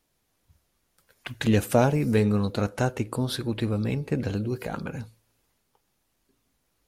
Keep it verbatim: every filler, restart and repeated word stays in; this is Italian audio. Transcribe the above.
Tutti gli affari vengono trattati consecutivamente dalle due camere.